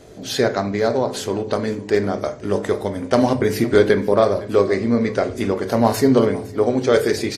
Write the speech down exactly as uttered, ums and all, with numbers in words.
No se ha cambiado absolutamente nada. Lo que os comentamos a principio de temporada, lo que dijimos en mitad y lo que estamos haciendo, luego muchas veces sí.